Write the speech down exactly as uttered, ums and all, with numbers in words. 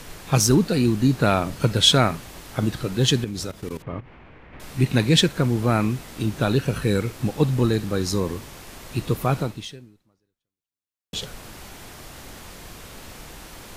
הזהות היהודית החדשה, המתחדשת במזרח אירופה, מתנגשת כמובן עם תהליך אחר מאוד בולט באזור, היא תופעת האנטישמיות.